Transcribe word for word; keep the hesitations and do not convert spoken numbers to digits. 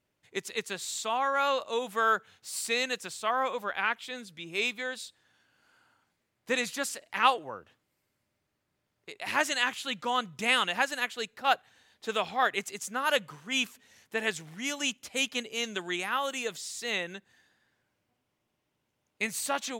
It's, it's a sorrow over sin. It's a sorrow over actions, behaviors that is just outward. It hasn't actually gone down. It hasn't actually cut to the heart. It's, it's not a grief that has really taken in the reality of sin in such a